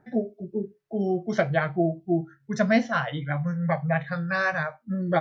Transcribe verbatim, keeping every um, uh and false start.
กูกูกูกูกูสัญญากูกูกูจะไม่สายอีกแล้วมึงแบบนัดครั้งหน้านะมึงแบ